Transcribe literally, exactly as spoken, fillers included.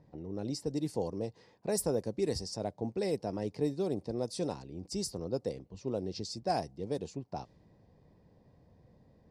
Una lista di riforme resta da capire se sarà completa, ma i creditori internazionali insistono da tempo sulla necessità di avere sul tavolo